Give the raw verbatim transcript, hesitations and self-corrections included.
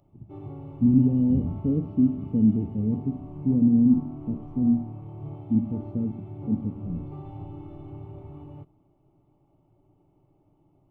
Meanwhile, four seats from the erotic T N N faction intersect Enterprise.